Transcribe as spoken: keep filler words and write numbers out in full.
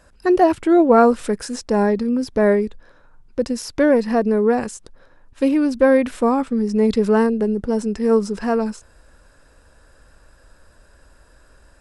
And after a while Phrixus died and was buried, but his spirit had no rest, for he was buried far from his native land and the pleasant hills of Hellas.